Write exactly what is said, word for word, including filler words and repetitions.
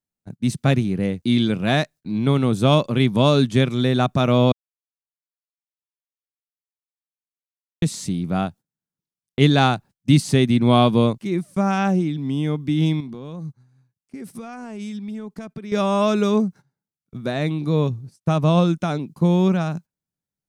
di sparire. Il re non osò rivolgerle la parola eccessiva. Ella disse di nuovo: «Che fai il mio bimbo? Che fai il mio capriolo? Vengo stavolta ancora